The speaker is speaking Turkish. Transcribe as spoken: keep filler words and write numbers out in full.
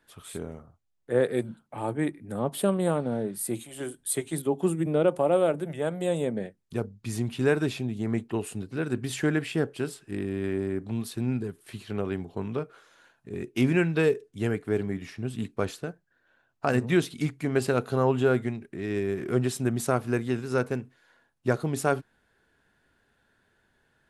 Çok ya. E, e, abi ne yapacağım yani? sekiz yüz sekiz dokuz bin lira para verdim yenmeyen yemeğe. Ya bizimkiler de şimdi yemekli olsun dediler de biz şöyle bir şey yapacağız. Ee, bunu senin de fikrini alayım bu konuda. Ee, evin önünde yemek vermeyi düşünüyoruz ilk başta. Hı Hani hı. diyoruz ki ilk gün mesela kına olacağı gün e, öncesinde misafirler gelir. Zaten yakın misafir